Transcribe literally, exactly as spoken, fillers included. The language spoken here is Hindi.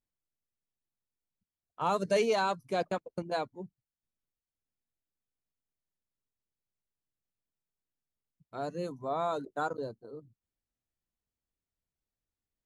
आप बताइए, आप क्या क्या पसंद है आपको? अरे वाह, गिटार बजाते हो?